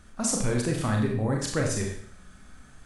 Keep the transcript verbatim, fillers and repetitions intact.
I suppose they find it more expressive.